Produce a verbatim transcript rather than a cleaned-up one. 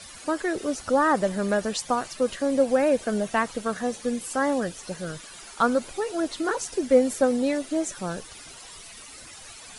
Margaret was glad that her mother's thoughts were turned away from the fact of her husband's silence to her on the point which must have been so near his heart.